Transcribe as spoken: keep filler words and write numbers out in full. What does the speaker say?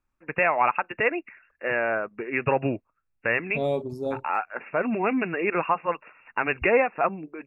بتاعه على حد تاني آه يضربوه، فاهمني؟ اه بالظبط. فالمهم ان ايه اللي حصل، قامت جايه فقام